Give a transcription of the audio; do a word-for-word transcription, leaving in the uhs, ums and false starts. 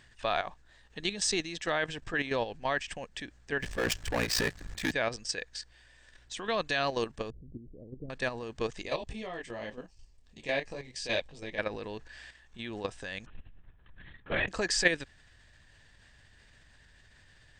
file. And you can see these drivers are pretty old, March thirty-first, two thousand six. So we're going to download both. We're going to download both the L P R driver. You gotta click accept because they got a little E U L A thing. Go ahead and click save the